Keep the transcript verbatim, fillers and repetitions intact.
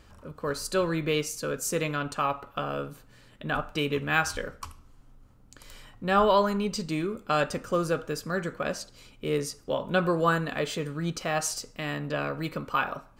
of course, still rebased, so it's sitting on top of an updated master. Now all I need to do uh, to close up this merge request is, well, number one, I should retest and uh, recompile.